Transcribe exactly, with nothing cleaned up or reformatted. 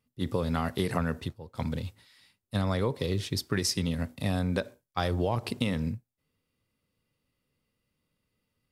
people in our eight hundred people company. And I'm like, okay, she's pretty senior. And I walk in